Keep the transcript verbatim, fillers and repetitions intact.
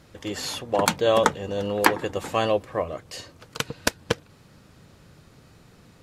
Get these swapped out, and then we'll look at the final product.